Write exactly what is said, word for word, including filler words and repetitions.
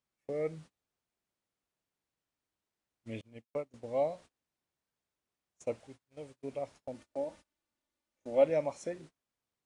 Mais je n'ai pas de bras. Ça coûte neuf dollars trente-trois pour aller à Marseille.